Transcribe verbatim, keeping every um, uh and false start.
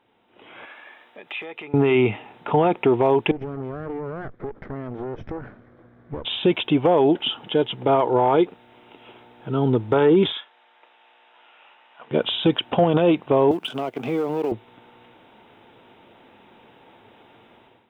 Checking the collector voltage on the audio output transistor. About sixty volts, which that's about right. And on the base, I've got six point eight volts, and I can hear a little